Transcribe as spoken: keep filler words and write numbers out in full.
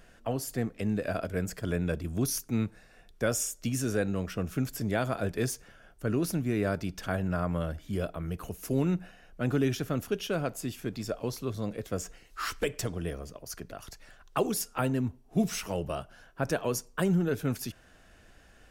aus dem N D R Adventskalender. Die wussten, dass diese Sendung schon fünfzehn Jahre alt ist, verlosen wir ja die Teilnahme hier am Mikrofon. Mein Kollege Stefan Fritsche hat sich für diese Auslosung etwas Spektakuläres ausgedacht. Aus einem Hubschrauber hat er aus hundertfünfzig